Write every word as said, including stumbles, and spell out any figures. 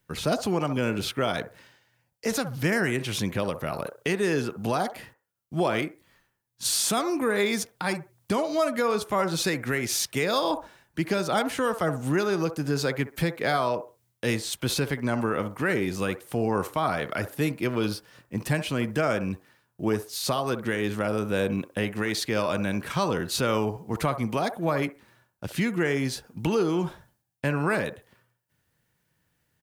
So that's what I'm going to describe. It's a very interesting color palette. It is black, white, some grays. I don't want to go as far as to say gray scale, because I'm sure if I really looked at this, I could pick out a specific number of grays, like four or five. I think it was intentionally done with solid grays rather than a grayscale and then colored. So we're talking black, white, a few grays, blue, and red.